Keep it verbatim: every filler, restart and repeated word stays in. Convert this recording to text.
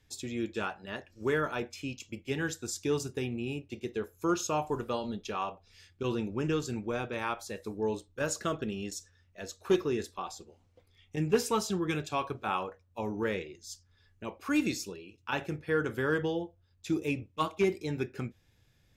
studio dot net, where I teach beginners the skills that they need to get their first software development job building Windows and web apps at the world's best companies as quickly as possible. In this lesson, we're going to talk about arrays. Now, previously, I compared a variable to a bucket in the computer.